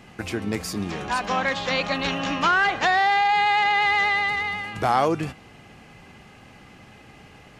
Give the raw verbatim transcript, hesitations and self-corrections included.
Richard Nixon years. I got her shaking in my hand. Bowed.